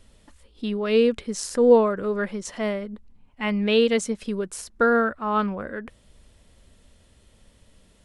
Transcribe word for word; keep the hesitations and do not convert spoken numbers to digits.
He waved his sword over his head and made as if he would spur onward.